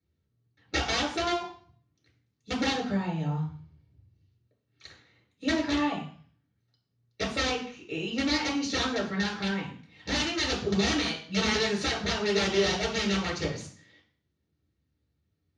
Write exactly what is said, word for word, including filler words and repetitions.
But also, you gotta cry, y'all. You gotta cry. It's like, you're not any stronger for not crying. And I think there's a limit, you know, there's a certain point where you gotta be like, okay, no more tears.